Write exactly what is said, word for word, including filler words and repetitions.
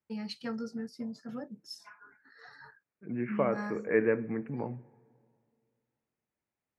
E acho que é um dos meus filmes favoritos. De fato, Mas ele é muito bom.